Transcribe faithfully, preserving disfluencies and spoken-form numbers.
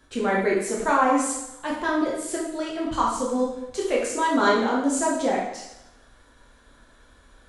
To my great surprise, I found it simply impossible to fix my mind on the subject.